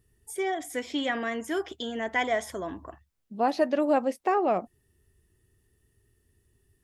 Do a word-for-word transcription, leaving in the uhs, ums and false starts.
Це Софія Мандзюк і Наталія Соломко. Ваша друга вистава